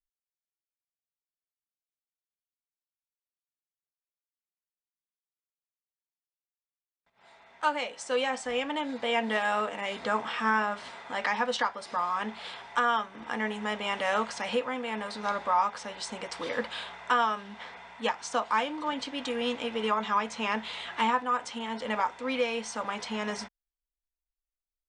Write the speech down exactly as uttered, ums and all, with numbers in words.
Okay, so yes, I am in a bandeau, and I don't have, like, I have a strapless bra on um, underneath my bandeau, because I hate wearing bandeaus without a bra, because I just think it's weird. Um, yeah, so I am going to be doing a video on how I tan. I have not tanned in about three days, so my tan is